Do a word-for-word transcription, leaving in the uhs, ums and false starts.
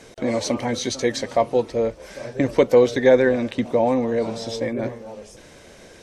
You know, sometimes it just takes a couple to, you know, put those together and keep going. We were able to sustain that.